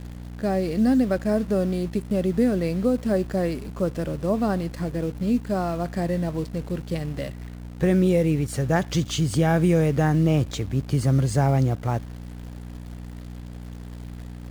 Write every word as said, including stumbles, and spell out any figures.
Kai nane vacardo ni ticnaribeo lengo tai kai Kotarodovani tagarutnika vakarena vutne kurkende. Premijer Ivica Dačić izjavio je da neće biti zamrzavanja plata.